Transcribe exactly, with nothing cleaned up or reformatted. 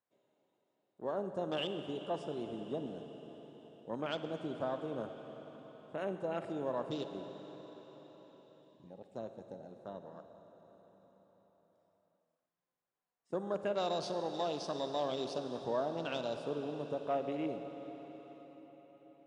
وأنت معي في قصري في الجنة ومع ابنتي فاطمة، فأنت أخي ورفيقي. ركاكة الألفاظ. ثم تلا رسول الله صلى الله عليه وسلم إخوانا على سرر متقابلين.